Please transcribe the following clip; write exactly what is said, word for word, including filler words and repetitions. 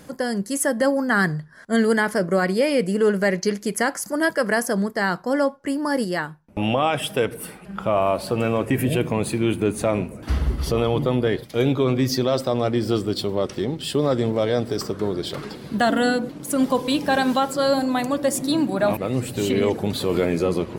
închisă de un an. În luna februarie, edilul Vergil Chițac spunea că vrea să mute acolo primăria. Mă aștept ca să ne notifice Consiliul Județean să ne mutăm de aici. În condițiile astea analizez de ceva timp și una din variante este douăzeci și șapte. Dar uh, sunt copii care învață în mai multe schimburi. Dar nu știu și... eu cum se organizează cu